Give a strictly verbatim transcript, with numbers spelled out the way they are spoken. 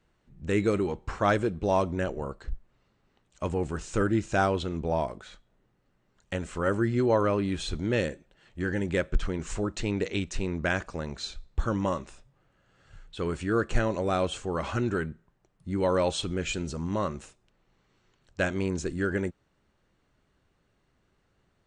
They go to a private blog network of over thirty thousand blogs. And for every U R L you submit, you're going to get between fourteen to eighteen backlinks per month. So if your account allows for one hundred U R L submissions a month, that means that you're going to